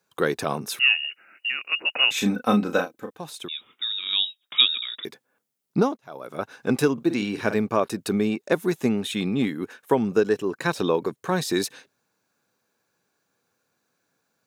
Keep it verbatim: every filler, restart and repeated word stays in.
Great answer. Under that preposterous. Not, however, until Biddy had imparted to me everything she knew from the little catalogue of prices